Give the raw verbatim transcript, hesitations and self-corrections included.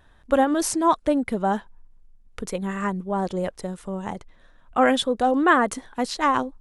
But I must not think of her," putting her hand wildly up to her forehead, "or I shall go mad, I shall."